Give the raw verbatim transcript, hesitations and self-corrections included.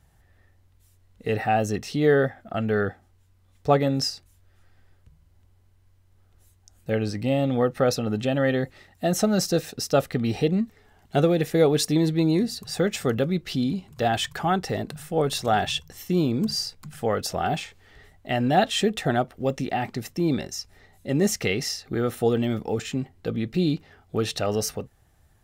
It has it here under plugins. There it is again, WordPress under the generator. And some of this stuff, stuff can be hidden. Another way to figure out which theme is being used, search for W P content forward slash themes forward slash, and that should turn up what the active theme is. In this case, we have a folder name of Ocean W P, which tells us what